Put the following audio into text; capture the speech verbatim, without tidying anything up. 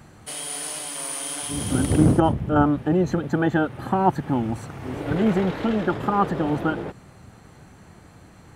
Right, we've got um, an instrument to measure particles, and these include the particles that